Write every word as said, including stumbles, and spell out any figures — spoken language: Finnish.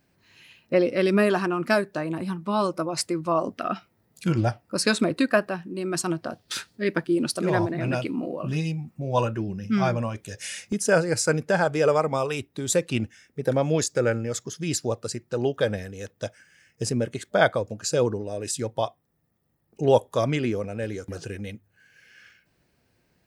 Eli, eli meillähän on käyttäjinä ihan valtavasti valtaa. Kyllä. Koska jos me ei tykätä, niin me sanotaan, että pff, eipä kiinnosta, minä Joo, menen jonnekin muualle. Niin, muualle duuniin, mm. aivan oikein. Itse asiassa niin tähän vielä varmaan liittyy sekin, mitä mä muistelen joskus viisi vuotta sitten lukeneeni, että esimerkiksi pääkaupunkiseudulla olisi jopa luokkaa miljoona neliömetrin niin